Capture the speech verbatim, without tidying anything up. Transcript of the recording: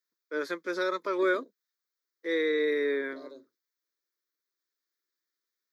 pero siempre se agarran para el huevo. Eh, claro.